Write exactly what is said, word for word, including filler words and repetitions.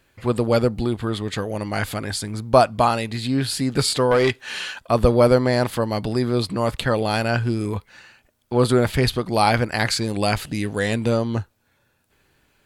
with the weather bloopers, which are one of my funniest things. But Bonnie, did you see the story of the weatherman from, I believe it was North Carolina, who was doing a Facebook Live and accidentally left the random